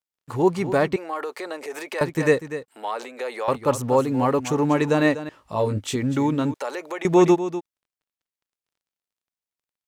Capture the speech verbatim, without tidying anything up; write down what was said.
ಹೋಗಿ ಬ್ಯಾಟಿಂಗ್ ಮಾಡೋಕೆ ನಂಗ್ ಹೆದ್ರಿಕೆ ಆಗ್ತಿದೆ. ಮಾಲಿಂಗ ಯಾರ್ಕರ್ಸ್ ಬೌಲಿಂಗ್ ಮಾಡೋಕ್ ಶುರು ಮಾಡಿದಾನೆ. ಅವ್ನ್ ಚೆಂಡು ನನ್ ತಲೆಗ್ ಬಡಿಬೋದು.